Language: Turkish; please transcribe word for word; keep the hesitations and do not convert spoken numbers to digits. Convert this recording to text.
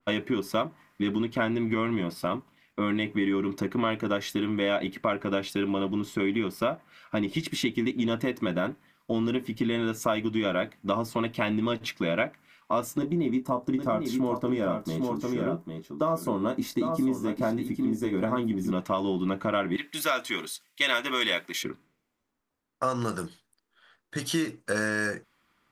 yapıyorsam ve bunu kendim görmüyorsam, örnek veriyorum takım arkadaşlarım veya ekip arkadaşlarım bana bunu söylüyorsa, hani hiçbir şekilde inat etmeden, onların fikirlerine de saygı duyarak, daha sonra kendimi açıklayarak aslında bir nevi tatlı bir tartışma nevi ortamı, yaratmaya, tartışma ortamı yaratmaya çalışıyorum. Daha sonra işte daha ikimiz de kendi işte fikrimize göre hangimizin hatalı olduğuna karar verip düzeltiyoruz. Genelde böyle yaklaşırım. Anladım. Peki ee,